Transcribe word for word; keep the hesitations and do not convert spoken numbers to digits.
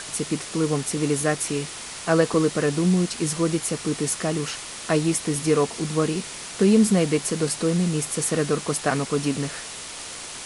під впливом цивілізації, але коли передумують і згодяться пити з калюж, а їсти з дірок у дворі, то їм знайдеться достойне місце серед оркостаноподібних.